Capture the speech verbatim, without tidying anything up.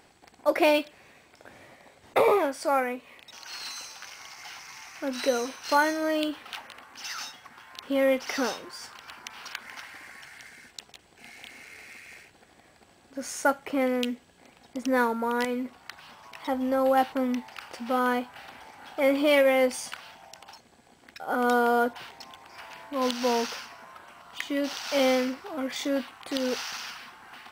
Okay. Sorry. Let's go. Finally, here it comes. The sub cannon is now mine. Have no weapon to buy. And here is uh gold bolt. Shoot in or shoot to